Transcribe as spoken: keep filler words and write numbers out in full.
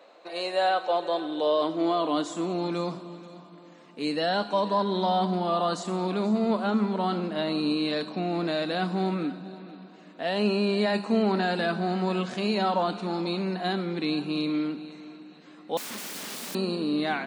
إذا قضى الله ورسوله إذا قضى الله ورسوله أمرا أن يكون لهم أن يكون لهم الخيرة من أمرهم